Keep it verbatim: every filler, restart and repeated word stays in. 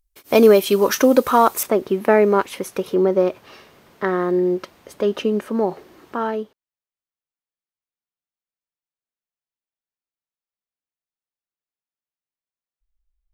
Anyway, if you watched all the parts, thank you very much for sticking with it, and stay tuned for more. Bye.